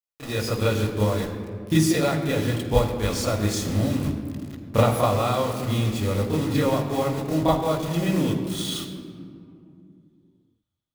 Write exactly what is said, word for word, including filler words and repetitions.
essa trajetória. O que será que a gente pode pensar desse mundo para falar o seguinte: olha, todo dia eu acordo com um pacote de minutos.